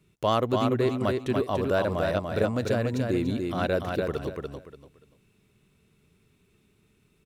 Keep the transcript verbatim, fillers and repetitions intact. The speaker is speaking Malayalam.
പാർവതിയുടെ മറ്റൊരു അവതാരമായ ബ്രഹ്മചാരിണി ദേവി ആരാധിക്കപ്പെടുന്നു.